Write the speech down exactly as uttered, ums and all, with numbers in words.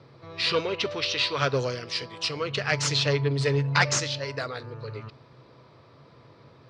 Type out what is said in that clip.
شما که پشت شهدا قایم شدید، شما که عکس شهید رو میزنید عکس شهید عمل میکنید.